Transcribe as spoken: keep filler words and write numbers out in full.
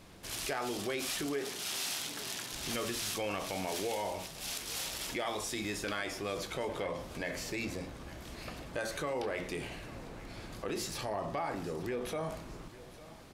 Got a little weight to it. You know, this is going up on my wall. Y'all will see this in Ice Loves Coco next season. That's cold right there. Oh, this is hard body though, real talk.